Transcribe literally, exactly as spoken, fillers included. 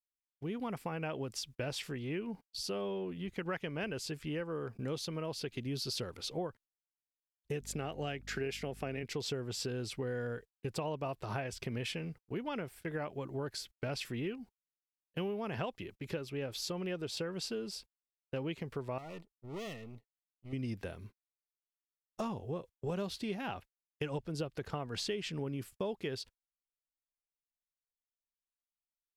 We want to find out what's best for you, so you could recommend us if you ever know someone else that could use the service. Or it's not like traditional financial services where it's all about the highest commission. We want to figure out what works best for you, and we want to help you because we have so many other services that we can provide when you need them. Oh, well, what else do you have? It opens up the conversation when you focus